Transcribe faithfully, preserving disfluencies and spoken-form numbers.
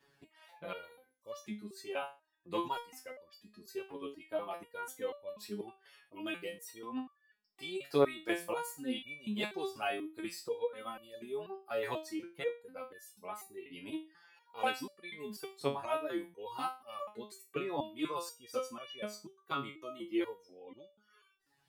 konštitúcia, dogmatická konštitúcia podotýka Vatikánskeho koncilu Lumen Gentium. Tí, ktorí bez vlastnej viny nepoznajú Kristovo evanjelium a jeho cirkev, teda bez vlastnej viny, ale s úprimným srdcom hľadajú Boha a pod vplyvom milosti sa snažia skutkami plniť jeho vôľu,